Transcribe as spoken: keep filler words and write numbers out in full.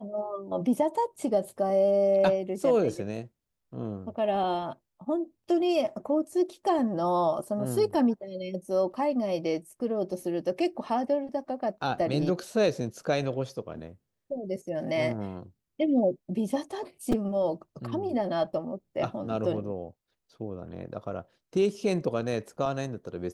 あの、ビザタッチが使あ、えるじゃそうなでいすですか。ね。うだん。から、本当に交通機関の、そのスイうん。カみたいなやつを海外で作ろうとすると結構ハードル高かっあ、めんどたり、くさいですね。使い残しとかね。そうですようね。ん。でも、ビザタッチもうん。神だなと思って、あ、なる本当に。ほど。そうだね。だから、定期券とかね、使わないんだったら別